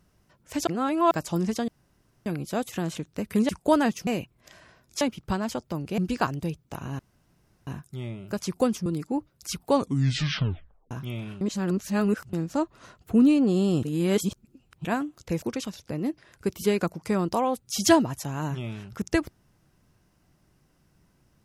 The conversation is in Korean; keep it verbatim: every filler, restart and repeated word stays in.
세전영화가 전세전형이죠. 출연하실 때 굉장히 집권할 중에 시장이 비판하셨던 게 준비가 안 돼 있다. 예. 그러니까 집권 주문이고 집권 의지상. 예. 사람을 하면서 본인이 이해랑 대수 꾸르셨을 때는 그 디제이가 국회의원 떨어지자마자 예. 그때부터